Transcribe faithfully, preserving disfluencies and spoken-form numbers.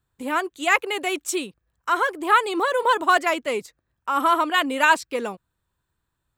ध्यान किएक नहि दैत छी? अहाँक ध्यान इम्हर उम्हर भऽ जाइत अछि। अहाँ हमरा निराश कयलहुँ।